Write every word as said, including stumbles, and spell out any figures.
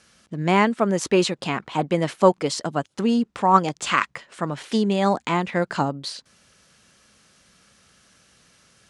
The man from the spacer camp had been the focus of a three-prong attack from a female and her cubs.